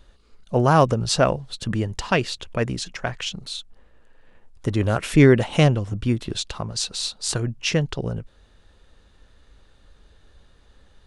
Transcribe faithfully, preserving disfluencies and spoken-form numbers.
allow themselves to be enticed by these attractions. They do not fear to handle the beauteous Thomisus, so gentle and